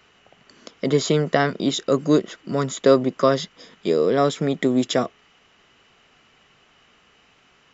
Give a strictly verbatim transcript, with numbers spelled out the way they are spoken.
at the same time it's A good monster because IT allows me to reach out